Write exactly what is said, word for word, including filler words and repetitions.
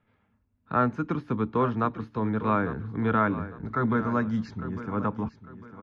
А цитрусовые тоже напросто умирали, умирали. Ну, как бы это логично, если вода плохая.